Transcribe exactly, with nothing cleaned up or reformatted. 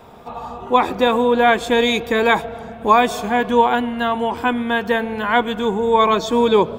وحده لا شريك له، وأشهد أن محمدًا عبده ورسوله